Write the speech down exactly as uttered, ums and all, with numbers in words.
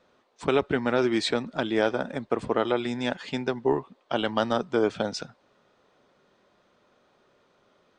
Fue la primera división aliada en perforar la línea Hindenburg alemana de defensa.